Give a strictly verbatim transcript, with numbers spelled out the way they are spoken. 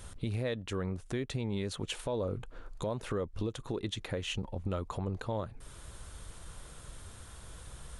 He had, during the thirteen years which followed, gone through a political education of no common kind.